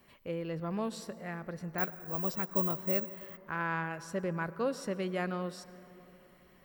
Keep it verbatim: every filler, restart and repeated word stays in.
Eh, les vamos a presentar, vamos a conocer a Sebe Marcos. Sebe ya nos